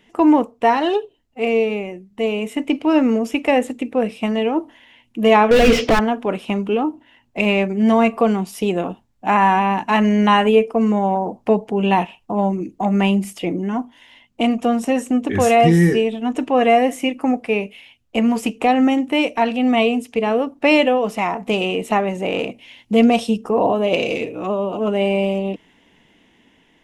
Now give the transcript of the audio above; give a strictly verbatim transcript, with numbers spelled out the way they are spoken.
Como tal, eh, de ese tipo de música, de ese tipo de género, de habla hispana, por ejemplo, eh, no he conocido a, a nadie como popular o, o mainstream, ¿no? Entonces, no te Es podría que decir, no te podría decir como que eh, musicalmente alguien me haya inspirado, pero, o sea, de, sabes, de, de México o de, o, o de